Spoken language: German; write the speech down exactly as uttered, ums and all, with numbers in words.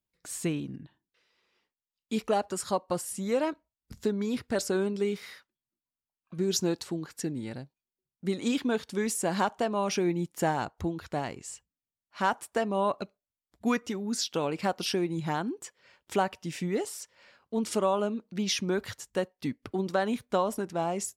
sehen? Ich glaube, das kann passieren. Für mich persönlich würde es nicht funktionieren. Weil ich möchte wissen, hat der Mann schöne Zähne? Punkt eins. Hat der Mann eine gute Ausstrahlung? Hat er schöne Hände? Pflegt die Füße? Und vor allem, wie schmeckt der Typ? Und wenn ich das nicht weiss,